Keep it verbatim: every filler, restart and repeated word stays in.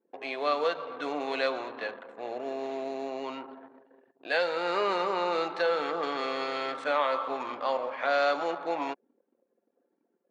وودوا لو تكفرون لن تنفعكم أرحامكم